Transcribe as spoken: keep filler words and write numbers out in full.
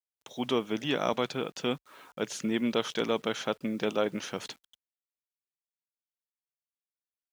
Bruder Willi arbeitete als Nebendarsteller bei Schatten der Leidenschaft.